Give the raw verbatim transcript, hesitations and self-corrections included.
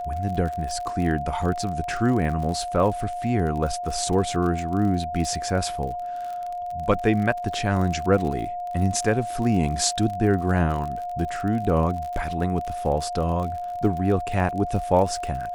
When the darkness cleared, the hearts of the true animals fell for fear lest the sorcerer's ruse be successful. But they met the challenge readily, and instead of fleeing, stood their ground, the true dog battling with the false dog, the real cat with the false cat.